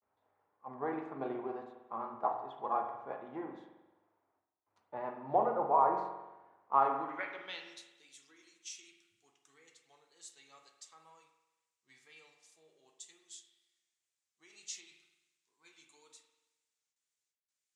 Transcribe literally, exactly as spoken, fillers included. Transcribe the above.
I'm really familiar with it, and that is what I prefer to use. Um, monitor wise, I would recommend these really cheap but great monitors. They are the Tannoy Reveal four oh twos. Really cheap, but really good.